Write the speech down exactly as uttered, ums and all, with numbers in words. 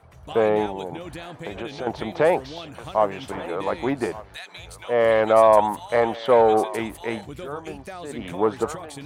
thing, and they just sent some tanks, obviously, like we did. And um, and so a, a German city was the